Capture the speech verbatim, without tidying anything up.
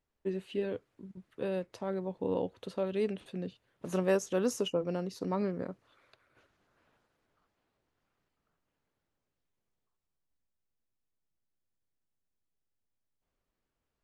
diese vier äh, Tage Woche auch total reden, finde ich. Also dann wäre es realistischer, wenn da nicht so ein Mangel wäre.